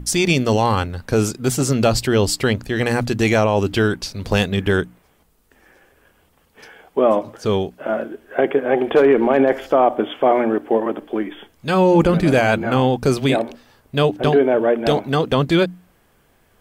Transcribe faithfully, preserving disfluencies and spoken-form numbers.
seeding the lawn, because this is industrial strength. You're going to have to dig out all the dirt and plant new dirt. Well, so uh, I can I can tell you my next stop is filing a report with the police. No, don't do that. No, because we yeah, no I'm don't doing that right now. Don't no don't do it.